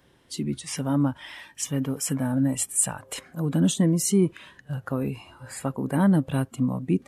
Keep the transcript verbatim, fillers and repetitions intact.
će biti sa vama sve do sedamnaest sati. U današnjoj emisiji, kao i svakog dana, pratimo bitne